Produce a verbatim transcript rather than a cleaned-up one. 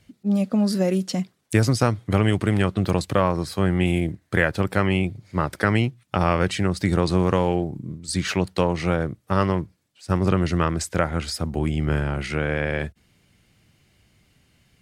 niekomu zveríte? Ja som sa veľmi úprimne o tomto rozprával so svojimi priateľkami, matkami a väčšinou z tých rozhovorov zišlo to, že áno, samozrejme, že máme strach a že sa bojíme a že